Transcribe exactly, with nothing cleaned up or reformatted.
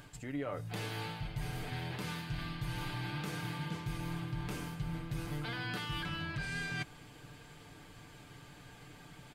studio.